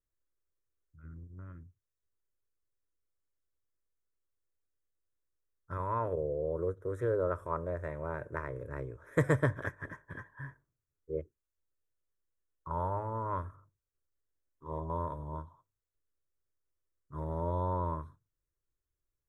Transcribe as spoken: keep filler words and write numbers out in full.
อืมอ๋อโหรู้รู้ชื่อตัวละครด้วยแสดงว่าได้อยู่ได้อยู่โอเคอ๋ออ๋ออ๋ออ๋อ